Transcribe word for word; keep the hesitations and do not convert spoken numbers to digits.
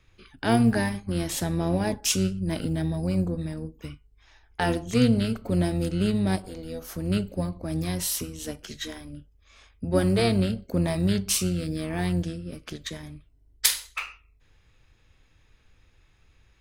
Anga ni ya samawati na ina mawingu meupe. Ardhini kuna milima iliyofunikwa kwa nyasi za kijani. Bondeni kuna miti yenye rangi ya kijani.